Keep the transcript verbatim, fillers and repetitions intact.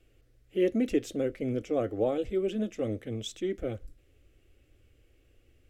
He admitted smoking the drug while he was in a drunken stupor.